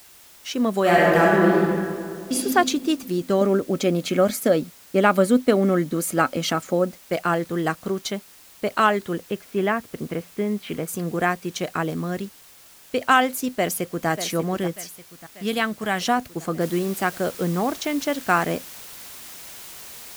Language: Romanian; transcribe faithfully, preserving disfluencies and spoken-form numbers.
și mă voi arăta lui. Iisus a citit viitorul ucenicilor săi. El a văzut pe unul dus la eșafod, pe altul la cruce, pe altul exilat printre stâncile singuratice ale mării, pe alții persecutați și omorâți. El i-a încurajat cu făgăduința că în orice încercare